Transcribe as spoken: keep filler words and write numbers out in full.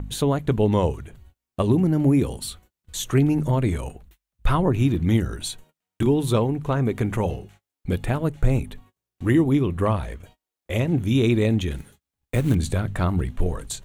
selectable mode, aluminum wheels, streaming audio, power heated mirrors, dual zone climate control, metallic paint, rear wheel drive, and V eight engine. Edmunds dot com reports,